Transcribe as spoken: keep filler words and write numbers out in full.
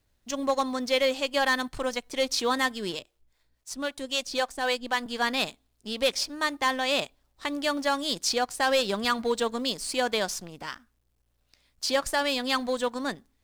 중보건 문제를 해결하는 프로젝트를 지원하기 위해 스물두 개 지역사회 기반 기관에 이백십만 달러의 환경정의 지역사회 영양보조금이 수여되었습니다. 지역사회 영양보조금은